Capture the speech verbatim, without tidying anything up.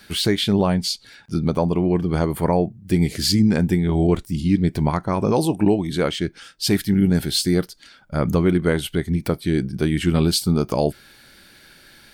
Station Lines. Dus met andere woorden, we hebben vooral dingen gezien en dingen gehoord die hiermee te maken hadden. En dat is ook logisch. Hè? Als je zeventien miljoen investeert, uh, dan wil je bij wijze van spreken niet dat je, dat je journalisten het al